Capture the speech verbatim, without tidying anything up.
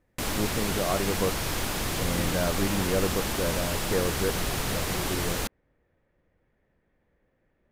listening to audiobooks and uh, reading the other books that uh, Cale has written. You know,